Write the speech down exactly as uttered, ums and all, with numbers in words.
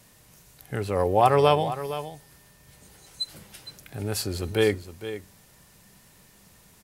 Here's our water level. Water level. And this is a big, this is a big